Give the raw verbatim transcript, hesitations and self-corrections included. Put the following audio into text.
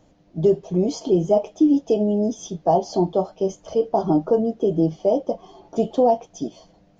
De plus, les activités municipales sont orchestrées par un comité des fêtes plutôt actif.